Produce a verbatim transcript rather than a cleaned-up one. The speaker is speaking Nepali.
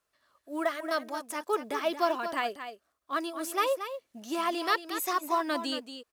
उडानमा बच्चाको डायपर हटाए अनि उसलाई ग्यालीमा पिसाब गर्न दिए।